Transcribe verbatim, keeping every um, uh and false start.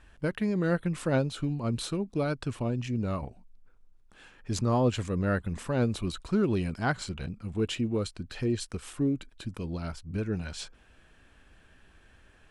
Connecting American Friends, whom I'm so glad to find you know. His knowledge of American Friends was clearly an accident of which he was to taste the fruit to the last bitterness.